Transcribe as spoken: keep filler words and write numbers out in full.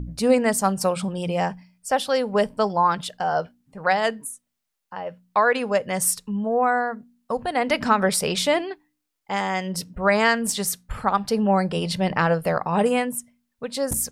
doing this on social media, especially with the launch of Threads. I've already witnessed more open-ended conversation and brands just prompting more engagement out of their audience, which is